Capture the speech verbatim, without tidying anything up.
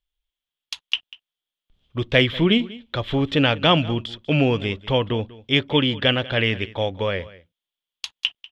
Rutaifuri, kabuti na gumboots umuthi tondu ikuringana Karithi Kongoe.